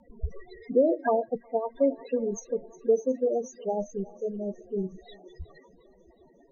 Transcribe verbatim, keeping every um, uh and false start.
They are attractive trees with deciduous grasses in their trees.